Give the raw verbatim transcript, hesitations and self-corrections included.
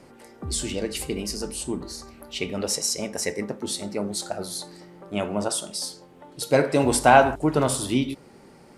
Isso gera diferenças absurdas, chegando a sessenta por cento, setenta por cento em alguns casos, em algumas ações. Espero que tenham gostado, curtam nossos vídeos.